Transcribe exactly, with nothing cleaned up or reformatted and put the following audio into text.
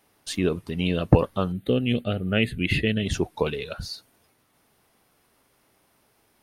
Ha sido obtenida por Antonio Arnaiz Villena y sus colegas.